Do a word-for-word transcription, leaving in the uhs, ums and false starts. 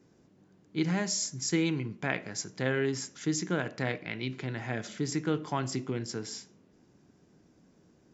it has the same impact as a terrorist physical attack and it can have physical consequences